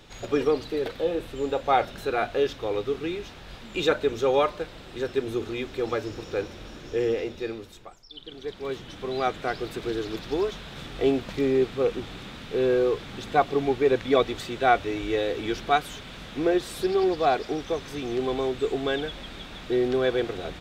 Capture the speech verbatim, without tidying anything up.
Depois vamos ter a segunda parte, que será a Escola dos Rios, e já temos a horta e já temos o rio, que é o mais importante eh, em termos de espaço. Em termos ecológicos, por um lado, está a acontecer coisas muito boas, em que eh, está a promover a biodiversidade e, a, e os espaços, mas se não levar um toquezinho e uma mão de, humana, eh, não é bem verdade.